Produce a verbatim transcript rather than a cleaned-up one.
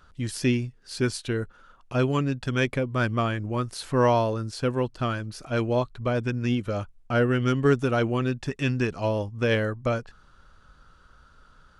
You see, sister, I wanted to make up my mind once for all, and several times I walked by the Neva. I remember that I wanted to end it all there, but